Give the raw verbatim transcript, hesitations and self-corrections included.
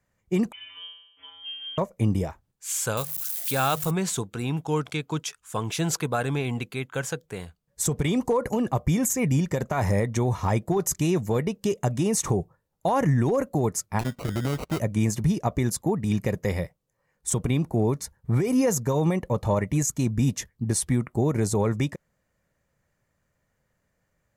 In of India. Sir, क्या आप हमें सुप्रीम कोर्ट के कुछ फंक्शंस के बारे में इंडिकेट कर सकते हैं? सुप्रीम कोर्ट उन अपील से डील करता है जो हाई कोर्ट्स के वर्डिक्ट के अगेंस्ट हो, और लोअर कोर्ट्स एंड ट्रिब्यूनल्स के अगेंस्ट भी अपील्स को डील करते हैं। Supreme courts various government authorities के बीच डिस्प्यूट को रिजॉल्व भी